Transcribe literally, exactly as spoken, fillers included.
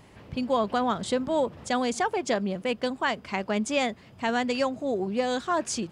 苹果官网宣布，将为消费者免费更换开关键。台湾的用户五月二号起